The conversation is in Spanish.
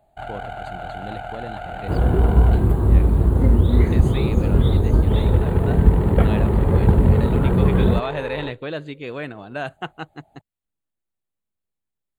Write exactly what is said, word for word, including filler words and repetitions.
por representación de la escuela en ajedrez. Sí, pero yo te, yo te digo la verdad, no era muy bueno. Era el único que jugaba ajedrez en la escuela, así que bueno, anda.